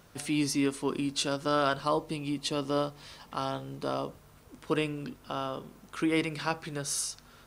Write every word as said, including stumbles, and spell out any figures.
easier for each other and helping each other and uh, putting, uh, creating happiness